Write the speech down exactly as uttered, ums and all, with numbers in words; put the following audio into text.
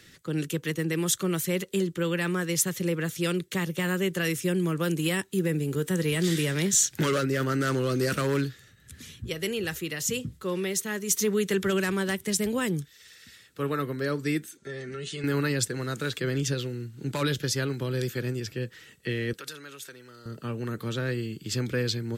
con el que pretendemos conocer el programa de esta celebración cargada de tradición. Molt bon dia i benvingut, Adrián, un dia més. Molt bon dia, Amanda, molt bon dia, Raül. Ja tenim la fira, sí. Com està distribuït el programa d'actes d'enguany? Pues bueno, com bé heu dit, eh, no eixim d'una i estem una altra. És que Benissa és un, un poble especial, un poble diferent, i és que eh, tots els mesos tenim a, alguna cosa i, i sempre és